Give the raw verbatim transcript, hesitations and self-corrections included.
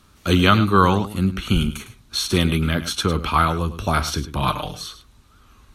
A young girl in pink standing next to a pile of plastic bottles.